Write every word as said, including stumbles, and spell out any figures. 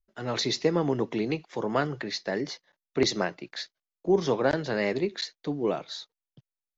En el sistema monoclínic formant cristalls prismàtics, curts o grans anèdrics, tabulars.